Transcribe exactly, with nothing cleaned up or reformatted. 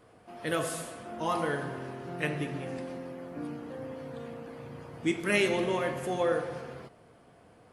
and of honor and dignity. We pray, O Lord, for